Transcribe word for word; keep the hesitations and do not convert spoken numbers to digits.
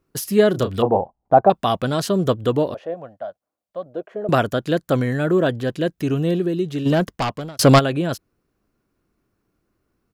अगस्तियार धबधबो, ताका पापनासम धबधबो अशेंय म्हण्टात, तो दक्षिण भारतांतल्या तमिळनाडू राज्यांतल्या तिरुनेलवेली जिल्ह्यांत पापनासमालागीं आसा.